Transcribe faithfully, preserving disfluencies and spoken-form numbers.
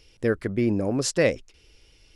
There could be no mistake.